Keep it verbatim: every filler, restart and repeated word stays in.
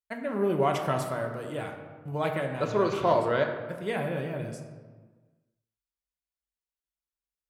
I've never really watched Crossfire, but yeah. Well, like I imagine. That's what it was called, right? Yeah, yeah, yeah, it is.